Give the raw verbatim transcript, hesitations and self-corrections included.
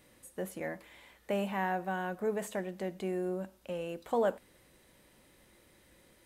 this year. They have, uh, Groovis started to do a pull-up